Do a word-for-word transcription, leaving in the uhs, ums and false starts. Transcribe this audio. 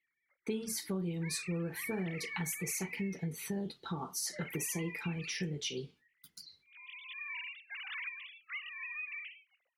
These volumes were referred as the second and third parts of the Seikai Trilogy.